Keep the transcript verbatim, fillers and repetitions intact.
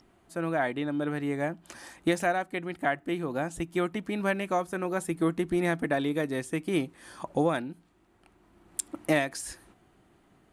Option होगा ID number भरिएगा। यह सारा आपके एडमिट कार्ड पे ही होगा। सिक्योरिटी पिन भरने का ऑप्शन होगा। सिक्योरिटी पिन यहाँ पे डालिएगा, जैसे कि वन एक्स